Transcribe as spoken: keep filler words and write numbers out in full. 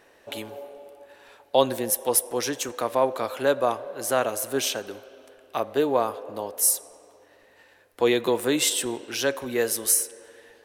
On więc po spożyciu kawałka chleba zaraz wyszedł, a była noc. Po jego wyjściu rzekł Jezus: